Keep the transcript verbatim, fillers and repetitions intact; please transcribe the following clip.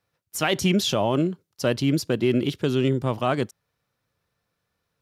zwei Teams schauen. Zwei Teams, bei denen ich persönlich ein paar Fragezeichen